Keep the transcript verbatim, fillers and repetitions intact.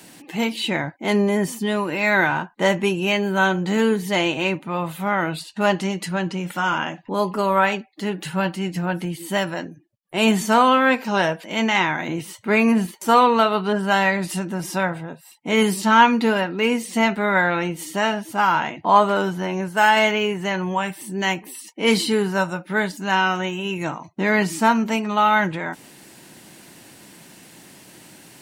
picture in this new era that begins on Tuesday, April first, twenty twenty-five. We'll go right to twenty twenty-seven. A solar eclipse in Aries brings soul-level desires to the surface. It is time to at least temporarily set aside all those anxieties and what's next issues of the personality ego. There is something larger